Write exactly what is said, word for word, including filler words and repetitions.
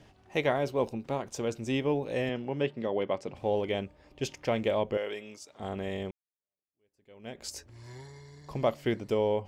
Hey guys, welcome back to Resident Evil. Um, we're making our way back to the hall again, just to try and get our bearings and um, where to go next. Come back through the door,